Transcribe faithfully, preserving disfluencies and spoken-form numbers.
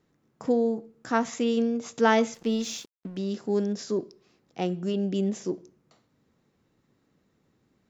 Kuih Sliced Fish Bee Hoon Soup and Green Bean Soup